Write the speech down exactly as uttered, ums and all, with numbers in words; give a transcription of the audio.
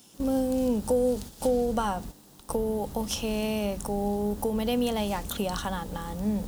มึงกูกูแบบกูโอเคกูกูไม่ได้มีอะไรอยากเคลียร์ขนาดนั้น